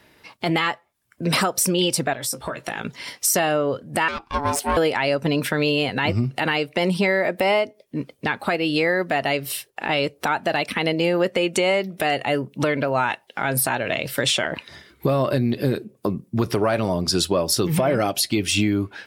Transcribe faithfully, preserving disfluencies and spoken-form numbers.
And that helps me to better support them. So that was really eye-opening for me. And I, mm-hmm. and I've been here a bit, not quite a year, but I've, I thought that I kind of knew what they did, but I learned a lot on Saturday for sure. Well, and uh, with the ride-alongs as well. So mm-hmm. FireOps gives you